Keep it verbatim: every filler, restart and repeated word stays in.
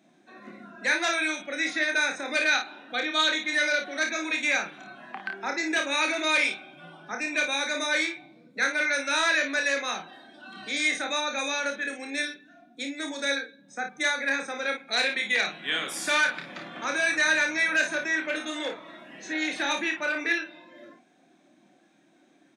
ഞങ്ങളൊരു പ്രതിഷേധ സമര പരിപാടിക്ക് ഞങ്ങൾ തുടക്കം കുറിക്കുകയാണ്. അതിന്റെ ഭാഗമായി അതിന്റെ ഭാഗമായി ഞങ്ങളുടെ നാല് എം എൽ എമാർ ഈ സഭാ കവാടത്തിന് മുന്നിൽ ഇന്നു മുതൽ സത്യാഗ്രഹ സമരം ആരംഭിക്കുകയാണ്. സാർ, അത് ഞാൻ അങ്ങയുടെ ശ്രദ്ധയിൽപ്പെടുത്തുന്നു. ശ്രീ ഷാഫി പറമ്പിൽ